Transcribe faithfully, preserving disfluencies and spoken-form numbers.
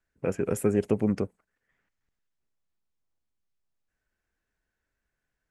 hasta hasta cierto punto.